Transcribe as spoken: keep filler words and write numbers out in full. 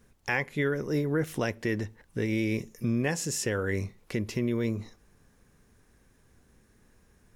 accurately reflected the necessary continuing